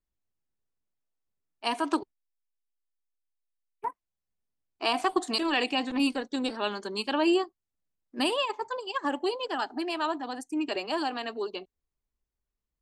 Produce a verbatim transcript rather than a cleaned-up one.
ऐसा तो ऐसा कुछ नहीं है, लड़कियां जो नहीं करती होंगी घर वालों ने तो नहीं करवाई है। नहीं, ऐसा तो नहीं है, हर कोई नहीं करवाता भाई, मेरे बाबा जबरदस्ती नहीं करेंगे अगर मैंने बोल दिया।